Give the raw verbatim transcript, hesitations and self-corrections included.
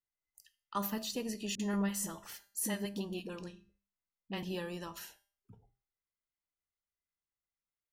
"I'll fetch the executioner myself," said the king eagerly, and he hurried off.